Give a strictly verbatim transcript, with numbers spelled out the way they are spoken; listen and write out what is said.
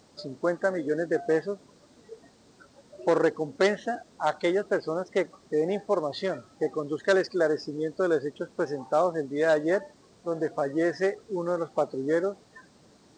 cincuenta millones de pesos por recompensa a aquellas personas que den información que conduzca al esclarecimiento de los hechos presentados el día de ayer, donde fallece uno de los patrulleros